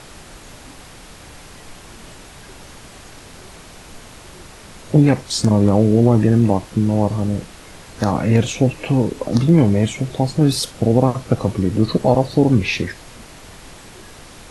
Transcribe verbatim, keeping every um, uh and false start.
O yapmışsın abi ya. O olay benim de aklımda var hani. Ya Airsoft'u bilmiyorum. Airsoft aslında bir spor olarak da kabul ediyor. Çok ara form bir şey.